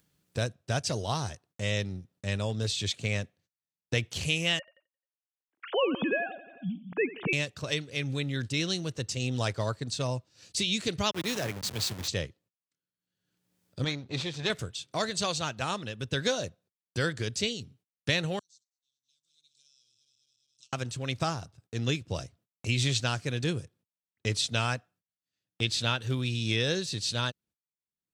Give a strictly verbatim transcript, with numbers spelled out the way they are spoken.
That that's a lot. And and Ole Miss just can't. They can't. They can't. And, and when you're dealing with a team like Arkansas, see, you can probably do that against Mississippi State. I mean, it's just a difference. Arkansas is not dominant, but they're good. They're a good team. Van Horn five and twenty-five in league play. He's just not going to do it. It's not. It's not who he is. It's not.